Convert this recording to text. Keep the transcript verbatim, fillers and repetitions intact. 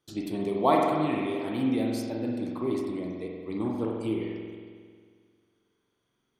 between the white community and Indians tended to increase during the removal era.